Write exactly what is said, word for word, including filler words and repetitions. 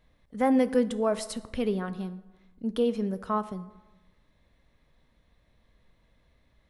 Then the good dwarfs took pity on him, and gave him the coffin.